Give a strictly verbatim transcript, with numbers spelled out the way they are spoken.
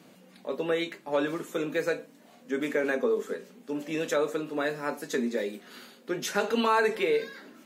और तुम्हें एक हॉलीवुड फिल्म के साथ जो भी करना है करो, फिर तुम तीनों चारों फिल्म तुम्हारे हाथ से चली जाएगी। तो झक मार के